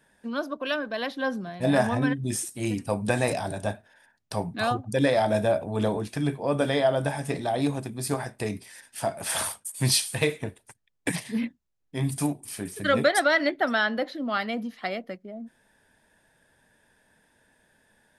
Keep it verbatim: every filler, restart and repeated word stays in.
المناسبة كلها ما يبقاش لازمة يعني، انا المهم إن هلبس ايه؟ طب ده لايق على ده، طب هو اه. ده لايق على ده، ولو قلت لك اه ده لايق على ده هتقلعيه وهتلبسي واحد تاني. ف... ف... مش فاهم. انتوا في, في ربنا اللبس. بقى ان انت ما عندكش المعاناة دي في حياتك يعني.